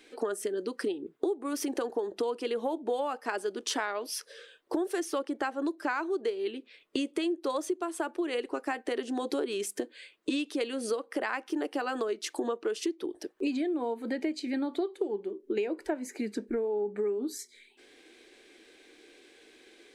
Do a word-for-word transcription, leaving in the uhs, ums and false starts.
com a cena do crime. O Bruce então contou que ele roubou a casa do Charles, confessou que estava no carro dele e tentou se passar por ele com a carteira de motorista e que ele usou crack naquela noite com uma prostituta. E de novo o detetive anotou tudo, leu o que estava escrito pro Bruce